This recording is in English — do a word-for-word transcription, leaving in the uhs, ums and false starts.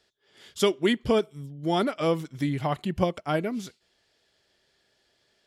So we put one of the hockey puck items